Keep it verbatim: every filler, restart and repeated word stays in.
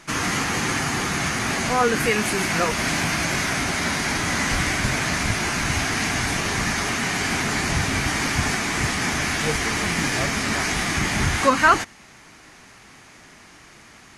All the fences blocked. Go help.